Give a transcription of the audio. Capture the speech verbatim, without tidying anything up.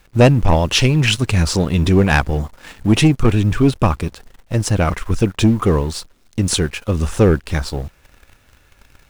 Then Paul changed the castle into an apple, which he put into his pocket, and set out with the two girls in search of the third castle.